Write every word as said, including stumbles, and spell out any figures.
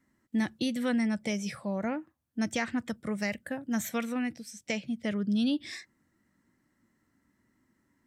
на идване на тези хора, на тяхната проверка, на свързването с техните роднини.